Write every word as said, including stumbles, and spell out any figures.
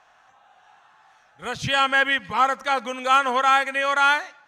Russia में भी भारत का गुणगान हो रहा है कि नहीं हो रहा है?